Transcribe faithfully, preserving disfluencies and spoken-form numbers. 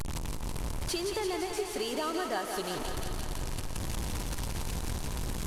చింతలనచి శ్రీరామదాసుని